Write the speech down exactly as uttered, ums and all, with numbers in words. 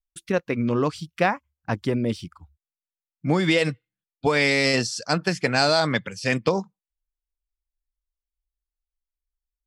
industria tecnológica aquí en México? Muy bien, pues antes que nada me presento.